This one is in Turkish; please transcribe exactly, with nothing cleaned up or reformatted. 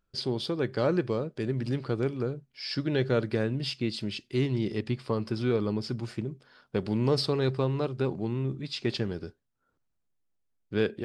Nasıl olsa da galiba benim bildiğim kadarıyla şu güne kadar gelmiş geçmiş en iyi epik fantezi uyarlaması bu film. Ve bundan sonra yapılanlar da bunu hiç geçemedi. Ve